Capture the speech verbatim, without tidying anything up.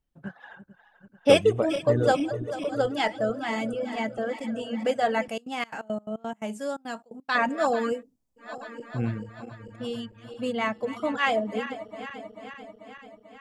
Thế Kiểu thì như vậy cũng nên cũng là giống cũng giống nhà tớ mà, như nhà tớ thì thì bây giờ là cái nhà ở Hải Dương là cũng bán rồi. Ừm. Thì vì là cũng không ai ở đấy nữa.